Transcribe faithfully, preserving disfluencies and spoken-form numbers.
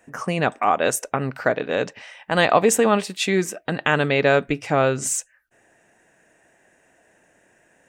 cleanup artist, uncredited. And I obviously wanted to choose an animator because